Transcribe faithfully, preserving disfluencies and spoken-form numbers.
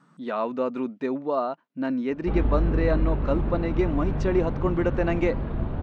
ಯಾವ್ದಾದ್ರೂ ದೆವ್ವ ನನ್ ಎದುರಿಗೆ ಬಂದ್ರೆ ಅನ್ನೋ ಕಲ್ಪನೆಗೆ ಮೈಚಳಿ ಹತ್ಕೊಂಡ್ಬಿಡತ್ತೆ ನಂಗೆ.